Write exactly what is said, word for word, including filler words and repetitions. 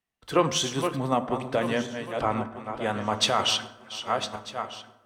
którą przyniósł mu na powitanie pan Jan Maciaszek.